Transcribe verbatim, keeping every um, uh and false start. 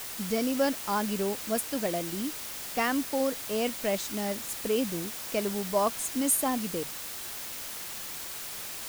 Deliver ಆಗಿರೋ ವಸ್ತುಗಳಲ್ಲಿ camphor air freshener ಸ್ಪ್ರೇದು ಕೆಲವು ಬಾಕ್ಸ್ ಮಿಸ್ ಆಗಿದೆ.